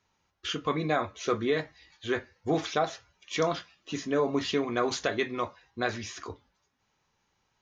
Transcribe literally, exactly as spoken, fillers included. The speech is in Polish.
"Przypominam sobie, że wówczas wciąż cisnęło mu się na usta jedno nazwisko."